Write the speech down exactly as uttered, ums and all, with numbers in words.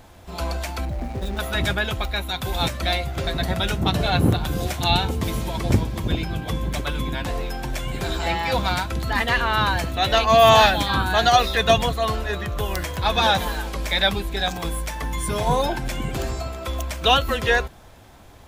Mas nagabalo pa ka sa ako ah, kay nagabalo pa ka sa ako ah, mismo ako magpabalingon wag ko kabalo ginana niyo. Thank you ha. Sana all. Sana all. Sana all kay Damos ang editor. Aba, kay Damos kay Damos. So, don't forget